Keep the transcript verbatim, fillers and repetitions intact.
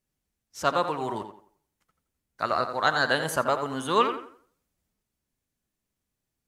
sababul wurud. Kalau Al-Quran adanya sababun nuzul,